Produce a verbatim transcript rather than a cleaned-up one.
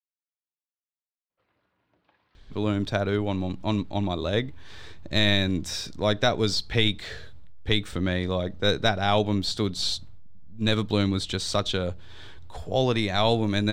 Valoom tattoo on my, on on my leg, and like that was peak peak for me. Like that that album stood. Never Bloom was just such a quality album, and